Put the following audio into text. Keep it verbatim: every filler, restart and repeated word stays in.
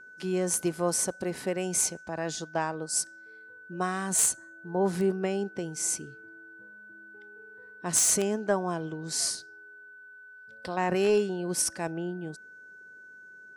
guias de vossa preferência para ajudá-los, mas movimentem-se. Acendam a luz, clareiem os caminhos,